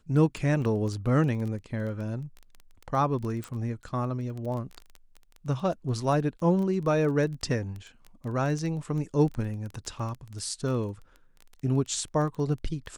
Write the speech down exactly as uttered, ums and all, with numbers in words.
No candle was burning in the caravan, probably from the economy of want. The hut was lighted only by a red tinge, arising from the opening at the top of the stove, in which sparkled a peat